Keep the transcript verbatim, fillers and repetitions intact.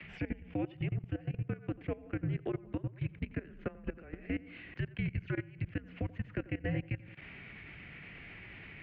फौज ने मुजाहिदीन पर पथराव करने और बम फेंकने का इल्जाम लगाया है, जबकि इजरायली डिफेंस फोर्सेस का कहना है कि